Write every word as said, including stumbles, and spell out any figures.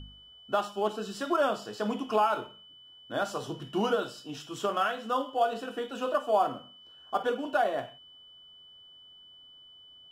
das forças de segurança. Isso é muito claro. Né? Essas rupturas institucionais não podem ser feitas de outra forma. A pergunta é,